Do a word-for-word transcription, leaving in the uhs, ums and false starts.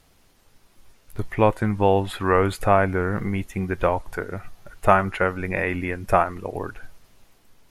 The plot involves Rose Tyler meeting the Doctor, a time-traveling alien Time Lord.